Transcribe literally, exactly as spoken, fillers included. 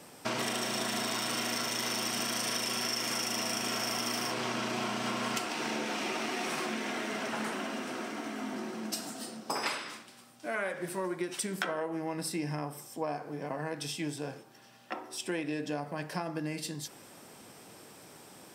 Alright, before we get too far, we want to see how flat we are. I just use a straight edge off my combinations.